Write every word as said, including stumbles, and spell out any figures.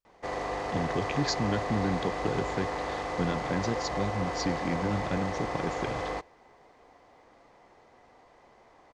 Am deutlichsten merkt man den Dopplereffekt, wenn ein Einsatzwagen mit Sirene an einem vorbeifährt.